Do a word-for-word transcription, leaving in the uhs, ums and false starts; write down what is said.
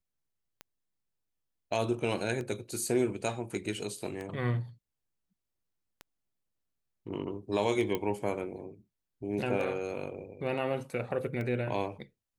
اه دول كانوا آه، انت كنت السينيور بتاعهم في الجيش اصلا يعني. امم. مم. لا واجب يا برو فعلا يعني. انت. انا انا عملت حركة نادرة يعني. اه